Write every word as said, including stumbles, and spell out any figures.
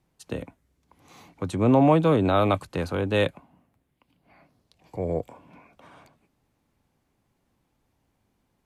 して自分の思い通りにならなくて、それでこう